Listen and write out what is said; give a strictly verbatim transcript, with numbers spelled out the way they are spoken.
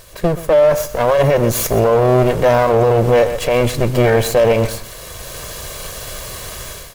too fast. I went ahead and slowed it down a little bit, changed the gear settings.